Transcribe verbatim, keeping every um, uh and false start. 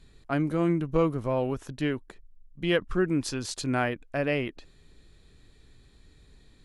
I'm going to Bougival with the Duke. Be at Prudence's tonight at eight.